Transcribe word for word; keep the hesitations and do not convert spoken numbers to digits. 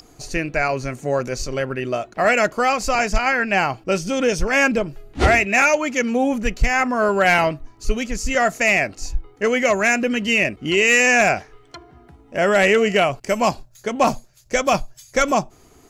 ten thousand for the celebrity luck. All right, our crowd size higher now. Let's do this random. All right, now we can move the camera around so we can see our fans. Here we go, random again. Yeah. All right, here we go. Come on, come on, come on, come on.